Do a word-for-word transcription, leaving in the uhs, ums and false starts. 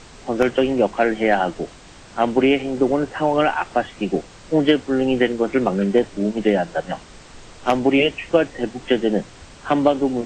건설적인 역할을 해야 하고 안보리의 행동은 상황을 악화시키고 통제불능이 되는 것을 막는 데 도움이 돼야 한다며 안보리의 추가 대북 제재는 한반도